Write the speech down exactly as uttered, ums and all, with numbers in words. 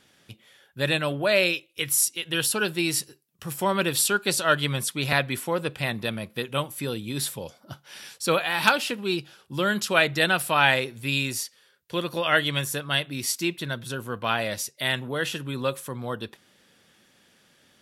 that in a way it's it, there's sort of these performative circus arguments we had before the pandemic that don't feel useful. So how should we learn to identify these political arguments that might be steeped in observer bias, and where should we look for more dependence?